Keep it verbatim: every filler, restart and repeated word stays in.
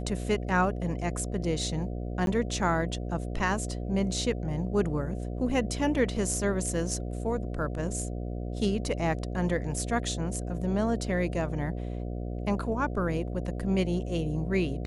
to fit out an expedition under charge of past Midshipman Woodworth, who had tendered his services for the purpose, he to act under instructions of the military governor and cooperate with the committee aiding Reed.